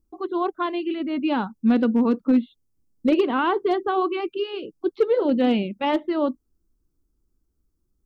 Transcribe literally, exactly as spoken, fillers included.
कुछ और खाने के लिए दे दिया, मैं तो बहुत खुश। लेकिन आज ऐसा हो गया कि कुछ भी हो जाए, पैसे हो